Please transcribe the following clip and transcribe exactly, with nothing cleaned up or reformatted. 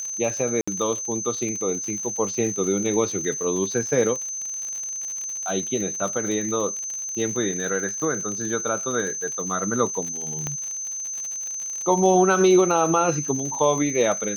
ya sea del dos punto cinco, del cinco por ciento de un negocio que produce cero, ahí quien está perdiendo tiempo y dinero eres tú. Entonces yo trato de, de tomármelo como, como un amigo nada más y como un hobby de aprender